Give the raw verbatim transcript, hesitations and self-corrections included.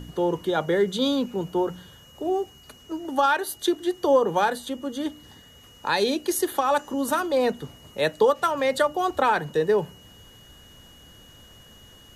touro que é aberdeen, com touro, com vários tipos de touro, vários tipos de... Aí que se fala cruzamento. É totalmente ao contrário, entendeu?